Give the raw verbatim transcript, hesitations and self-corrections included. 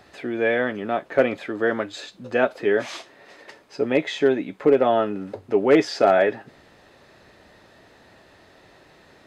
through there, and you're not cutting through very much depth here. So make sure that you put it on the waste side.